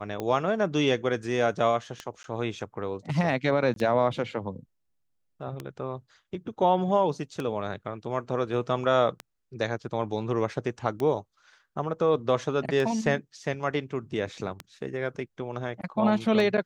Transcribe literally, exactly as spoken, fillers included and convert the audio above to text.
মানে one way না দুই, একবারে যে যাওয়া আসা সব সহ হিসাব করে বলতেছো? হ্যাঁ, একেবারে যাওয়া আসা সহ। তাহলে তো একটু কম হওয়া উচিত ছিল মনে হয়, কারণ তোমার ধরো যেহেতু আমরা দেখা যাচ্ছে তোমার বন্ধুর বাসাতেই থাকবো, আমরা তো দশ হাজার দিয়ে এখন সেন্ট সেন্ট মার্টিন ট্যুর দিয়ে আসলাম, সেই জায়গাতে একটু মনে হয় এখন কম আসলে টম। এটা